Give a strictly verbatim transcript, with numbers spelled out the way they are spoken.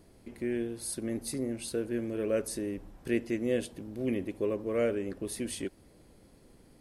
Că să menținem și să avem relații prietenești, bune, de colaborare, inclusiv și